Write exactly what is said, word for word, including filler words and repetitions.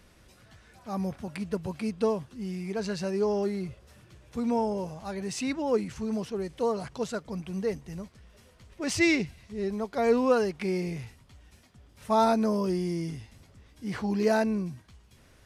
Vamos poquito a poquito y gracias a Dios hoy fuimos agresivos y fuimos sobre todo las cosas contundentes, ¿no? Pues sí, eh, no cabe duda de que Fano y, y Julián